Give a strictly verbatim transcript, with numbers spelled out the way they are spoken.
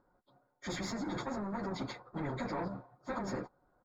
Je suis saisi de trois amendements identiques, numéros quatorze, cinquante-sept